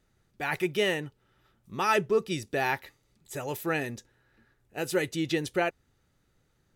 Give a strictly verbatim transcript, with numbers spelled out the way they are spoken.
Back again. My bookie's back. Tell a friend. That's right, D Jens Pratt.